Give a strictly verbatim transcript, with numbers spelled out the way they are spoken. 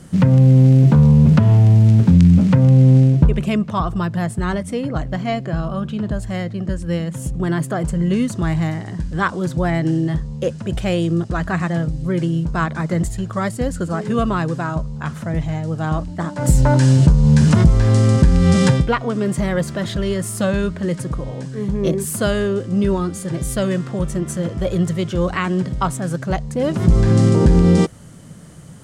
It became part of my personality, like the hair girl. Oh, Gina does hair, Gina does this. When I started to lose my hair, that was when it became like I had a really bad identity crisis. Because like, who am I without afro hair, without that? Black women's hair especially is so political. Mm-hmm. It's so nuanced and it's so important to the individual and us as a collective.